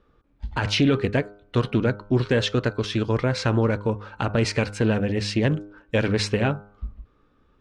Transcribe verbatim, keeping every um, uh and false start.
Atxiloketak, torturak, urte askotako zigorra Zamorako apaizkartzela berezian, erbestea...